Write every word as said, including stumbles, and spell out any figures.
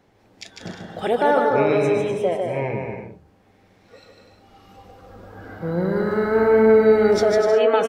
これからの動物人生。うん、うーん、それを今